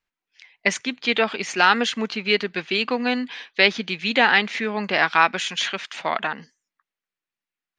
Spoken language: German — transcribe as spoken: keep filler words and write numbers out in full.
Es gibt jedoch islamisch motivierte Bewegungen, welche die Wiedereinführung der arabischen Schrift fordern.